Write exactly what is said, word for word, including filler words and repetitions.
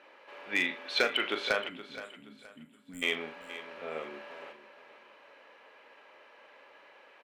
the center to center to center to center between um,